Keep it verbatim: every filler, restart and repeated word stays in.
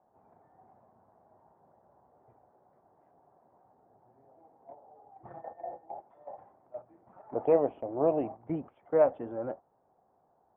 But there were some really deep scratches in it.